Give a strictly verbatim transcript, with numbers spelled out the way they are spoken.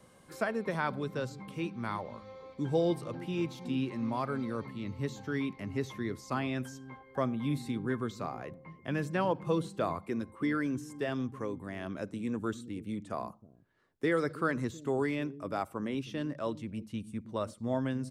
Excited to have with us Kate Maurer, who holds a P H D in modern European history and history of science from U C Riverside, and is now a postdoc in the Queering STEM program at the University of Utah. They are the current historian of Affirmation, L G B T Q plus Mormons,